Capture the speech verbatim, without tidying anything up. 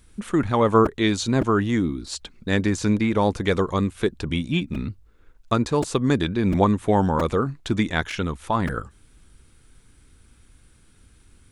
Fruit, however, is never used, and is indeed altogether unfit to be eaten, until submitted in one form or other to the action of fire.